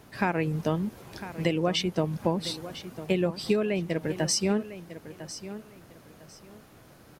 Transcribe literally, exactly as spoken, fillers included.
Harrington, del Washington Post, elogió la interpretación